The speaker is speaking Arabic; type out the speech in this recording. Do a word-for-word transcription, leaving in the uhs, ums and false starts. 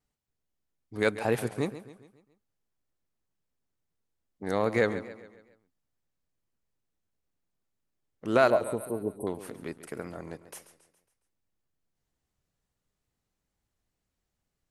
بجد حليف اتنين؟ اه جامد. لا لا، شوف شوف جبته في البيت كده من على النت.